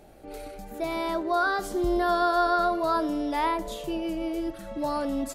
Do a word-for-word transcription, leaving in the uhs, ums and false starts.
There was no one that you wanted.